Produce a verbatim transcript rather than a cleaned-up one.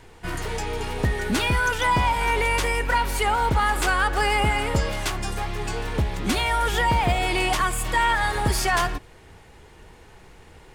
Неужели ты про все позабыл? Неужели останусь одна?